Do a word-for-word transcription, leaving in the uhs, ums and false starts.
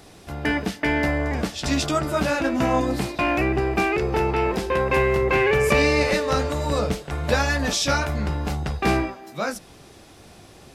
Steh Stunden vor deinem Haus, sieh immer nur deine Schatten. Was